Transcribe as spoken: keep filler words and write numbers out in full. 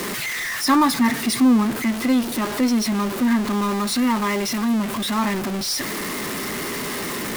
Samas märkis Moon, et riik peab tõsisemalt pühenduma oma sõjaväelise võimekuse arendamisse.